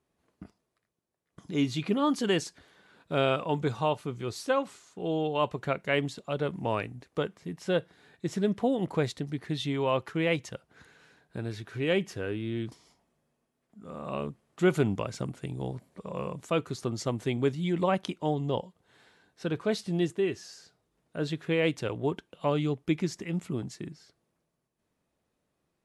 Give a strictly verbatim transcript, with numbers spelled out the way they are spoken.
is you can answer this uh, on behalf of yourself or Uppercut Games. I don't mind, but it's a it's an important question because you are a creator, and as a creator, you are driven by something or, or focused on something, whether you like it or not. So the question is this: as a creator, what are your biggest influences?